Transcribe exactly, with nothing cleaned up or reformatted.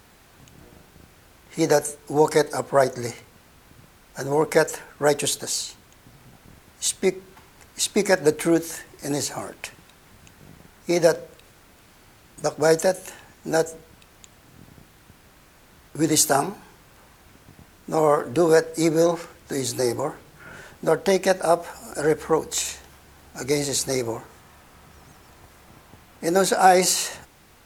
he that walketh uprightly, and worketh righteousness, speak, speaketh the truth in his heart. He that backbiteth not with his tongue, nor doeth evil to his neighbor, nor taketh up a reproach against his neighbor. In whose eyes